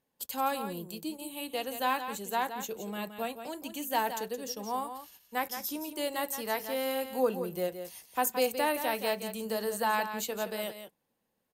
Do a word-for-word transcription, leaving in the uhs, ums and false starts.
تایمی دیدین این هی داره زرد میشه زرد میشه اومد پایین، اون دیگه زرد شده به شما نه کیکی میده نه تیرک گل میده. پس بهتره که اگر دیدین داره زرد میشه و به